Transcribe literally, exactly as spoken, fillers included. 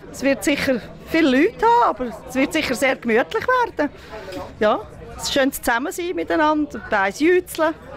Es wird sicher viele Leute haben, aber es wird sicher sehr gemütlich werden. Ja, es ist schön zusammen sein miteinander und eins jützeln.